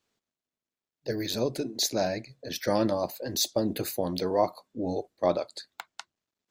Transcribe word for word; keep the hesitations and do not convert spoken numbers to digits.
The resultant slag is drawn off and spun to form the rock wool product.